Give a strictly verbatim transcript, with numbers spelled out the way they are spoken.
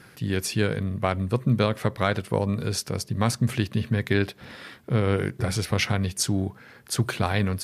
die jetzt hier in Baden-Württemberg verbreitet worden ist, dass die Maskenpflicht nicht mehr gilt, das ist wahrscheinlich zu, zu klein und